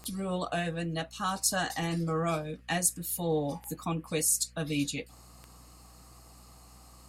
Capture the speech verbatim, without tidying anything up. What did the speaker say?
rule over Napata and Meroe as before the conquest of Egypt.